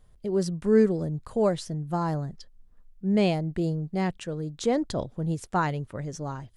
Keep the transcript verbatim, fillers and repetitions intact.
It was brutal and coarse and violent. Man being naturally gentle when he's fighting for his life.